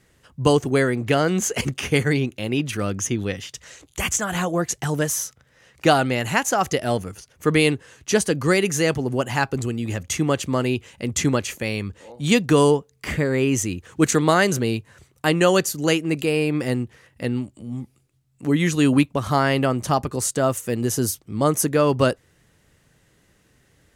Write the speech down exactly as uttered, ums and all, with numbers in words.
both wearing guns and carrying any drugs he wished. That's not how it works, Elvis. God, man, hats off to Elvis for being just a great example of what happens when you have too much money and too much fame. You go crazy. Which reminds me, I know it's late in the game and and we're usually a week behind on topical stuff, and this is months ago, but